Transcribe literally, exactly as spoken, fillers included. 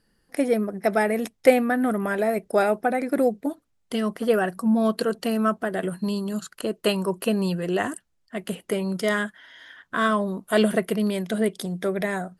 que llevar el tema normal adecuado para el grupo, tengo que llevar como otro tema para los niños que tengo que nivelar a que estén ya a, un- a los requerimientos de quinto grado.